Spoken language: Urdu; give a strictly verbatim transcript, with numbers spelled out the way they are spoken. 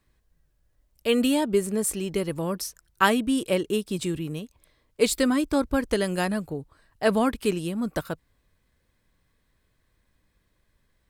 India business leader awards I be L A کی جیوری نے اجتماعی طور پر تلنگانہ کو ایوارڈ کے لیے منتخب